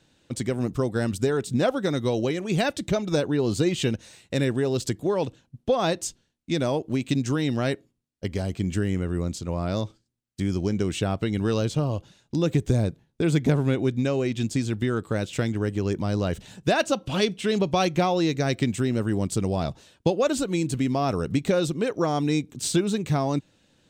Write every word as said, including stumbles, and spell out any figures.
to government programs there. It's never going to go away, and we have to come to that realization in a realistic world. But, you know, we can dream, right? A guy can dream every once in a while, do the window shopping, and realize, oh, look at that. There's a government with no agencies or bureaucrats trying to regulate my life. That's a pipe dream, but by golly, a guy can dream every once in a while. But what does it mean to be moderate? Because Mitt Romney, Susan Collins,